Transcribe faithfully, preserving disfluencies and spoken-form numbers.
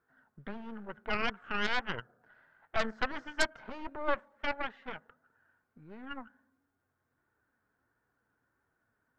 being with God forever. And so this is a table of fellowship. You